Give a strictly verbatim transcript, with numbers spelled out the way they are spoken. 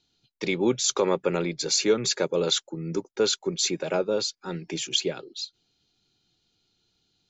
Tributs com a penalitzacions cap a les conductes considerades antisocials.